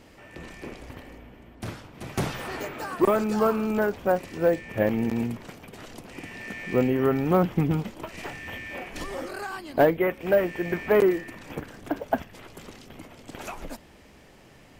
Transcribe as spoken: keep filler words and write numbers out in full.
Run, run as fast as I can. Runny, run, run. I get knifed in the face.